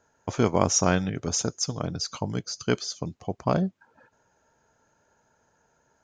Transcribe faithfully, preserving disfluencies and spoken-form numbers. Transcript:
Dafür war seine Übersetzung eines Comicstrips von Popeye.